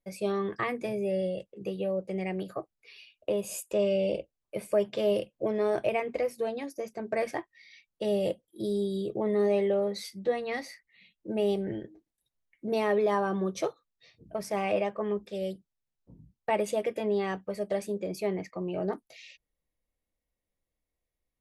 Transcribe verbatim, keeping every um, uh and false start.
antes de, de yo tener a mi hijo, este, fue que uno, eran tres dueños de esta empresa, eh, y uno de los dueños me, me hablaba mucho, o sea, era como que parecía que tenía pues otras intenciones conmigo, ¿no?